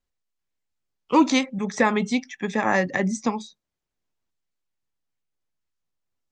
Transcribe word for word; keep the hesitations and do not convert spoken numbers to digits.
Ok, donc c'est un métier que tu peux faire à, à distance.